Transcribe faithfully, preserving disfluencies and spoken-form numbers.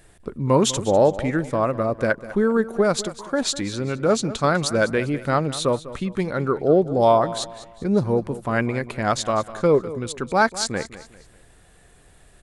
But most of all, Peter thought about that queer request of Christy's, and a dozen times that day he found himself peeping under old logs in the hope of finding a cast-off coat of Mister Blacksnake.